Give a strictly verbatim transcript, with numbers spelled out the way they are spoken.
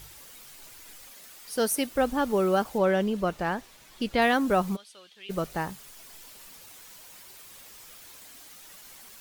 শশীপ্ৰভা বৰুৱা সোঁৱৰণী বঁটা, সীতাৰাম ব্ৰহ্মচৌধুৰী বঁটা